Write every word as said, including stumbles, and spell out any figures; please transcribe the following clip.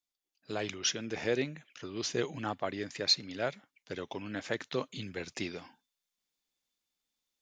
La ilusión de Hering produce una apariencia similar, pero con un efecto invertido.